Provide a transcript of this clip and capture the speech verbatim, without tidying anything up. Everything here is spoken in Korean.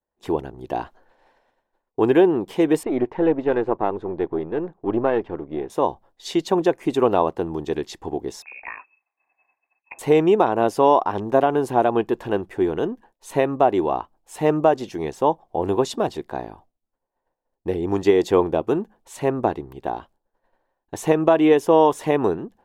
기원합니다. 오늘은 케이비에스 일 텔레비전에서 방송되고 있는 우리말 겨루기에서 시청자 퀴즈로 나왔던 문제를 짚어보겠습니다. 샘이 많아서 안다라는 사람을 뜻하는 표현은 샘바리와 샘바지 중에서 어느 것이 맞을까요? 네, 이 문제의 정답은 샘바리입니다. 샘바리에서 샘은